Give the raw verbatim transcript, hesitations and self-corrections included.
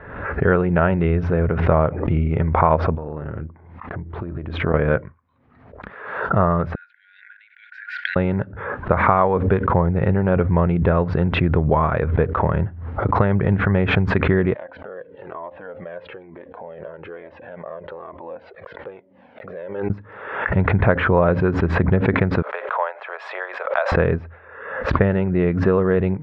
the early nineties, they would have thought would be impossible and it would completely destroy it. Uh, so explain the how of Bitcoin, the Internet of Money delves into the why of Bitcoin. Acclaimed information security expert and author of Mastering Bitcoin, Andreas M. Antonopoulos, explain, examines and contextualizes the significance of Bitcoin through a series of essays spanning the exhilarating